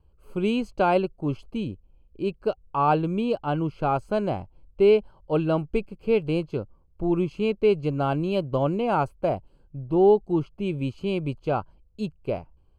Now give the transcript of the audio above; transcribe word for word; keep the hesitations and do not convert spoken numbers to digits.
Freestyle कुश्ती इक आलमी अनुशासन ऐ ते ओलंपिक खेढें च पुरशें ते जनानियें दौनें आस्तै दो कुश्ती विशें बिच्चा इक ऐ।